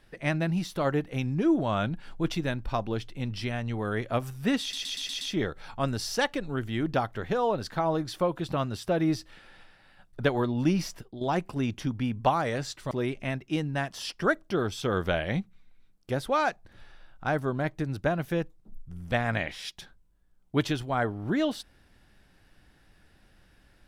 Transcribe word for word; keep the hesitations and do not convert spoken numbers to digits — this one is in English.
And then he started a new one, which he then published in January of this year. On the second review, Doctor Hill and his colleagues focused on the studies that were least likely to be biased, and in that stricter survey, guess what? Ivermectin's benefit vanished, which is why real